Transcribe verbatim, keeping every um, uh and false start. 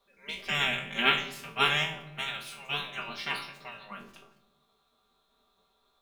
Michael et Alice Baer mènent souvent des recherches conjointes.